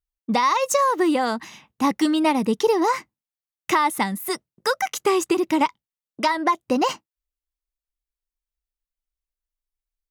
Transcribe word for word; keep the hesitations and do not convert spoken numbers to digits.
大丈夫よ。匠ならできるわ。母さんすっごく期待してるから。頑張ってね。